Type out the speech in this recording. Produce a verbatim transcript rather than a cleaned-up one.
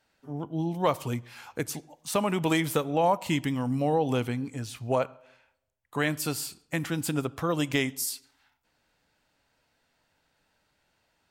R- roughly, it's someone who believes that law-keeping or moral living is what grants us entrance into the pearly gates